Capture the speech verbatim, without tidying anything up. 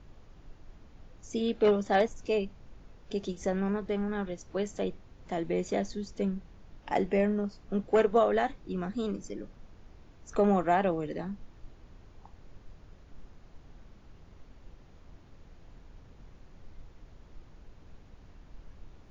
Sí, pero sabes qué, que quizás no nos den una respuesta y tal vez se asusten al vernos un cuervo hablar, imagínenselo. Es como raro, ¿verdad?